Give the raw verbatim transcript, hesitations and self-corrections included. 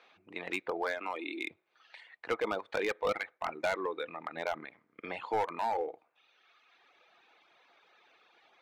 dinerito bueno, y creo que me gustaría poder respaldarlo de una manera me, mejor, ¿no?